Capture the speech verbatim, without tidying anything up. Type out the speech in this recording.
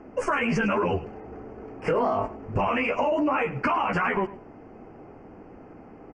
Freddy's in the room. Cool. Bonnie, oh my God, I will...